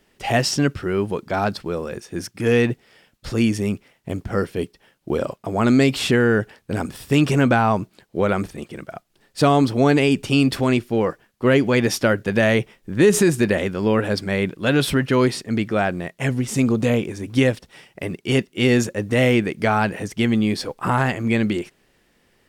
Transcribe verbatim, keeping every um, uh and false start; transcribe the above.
Test and approve what God's will is, his good, pleasing, and perfect will. I want to make sure that I'm thinking about what I'm thinking about. Psalms one eighteen twenty-four, great way to start the day. This is the day the Lord has made. Let us rejoice and be glad in it. Every single day is a gift, and it is a day that God has given you. So I am going to be